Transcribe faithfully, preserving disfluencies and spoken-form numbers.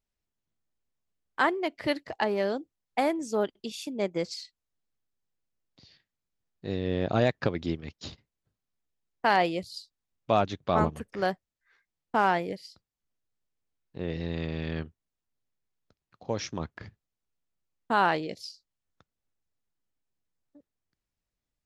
Anne kırk ayağın en zor işi nedir? Ee, ayakkabı giymek. Hayır. Bağcık bağlamak. Mantıklı. Hayır. Ee, koşmak. Hayır.